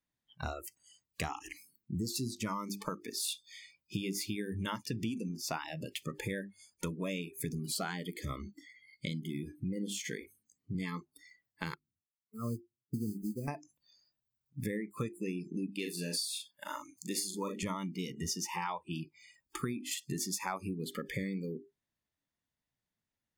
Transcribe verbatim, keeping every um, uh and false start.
of God. This is John's purpose. He is here not to be the Messiah, but to prepare the way for the Messiah to come and do ministry. Now, uh, how is he going to do that? Very quickly, Luke gives us, um, this is what John did. This is how he preached. This is how he was preparing the